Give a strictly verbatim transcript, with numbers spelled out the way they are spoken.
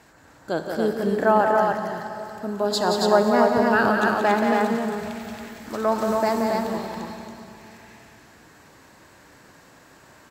ก็คือเพิ่นรอดค่ะเพิ่นบ่ชาวป่วยง่ายเพิ่นมาเอาจากแป้งนั้นมาลงเป็นแป้งนั้น